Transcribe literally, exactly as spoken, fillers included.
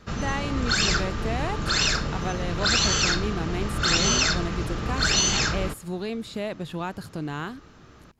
עדיין מתלבטת, אבל רוב הכלכלנים, המיינסטרים, בוא נגיד זאת כך, סבורים שבשורה התחתונה,